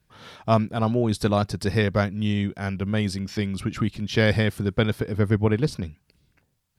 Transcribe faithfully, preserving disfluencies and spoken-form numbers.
Um, and I'm always delighted to hear about new and amazing things which we can share here for the benefit of everybody listening.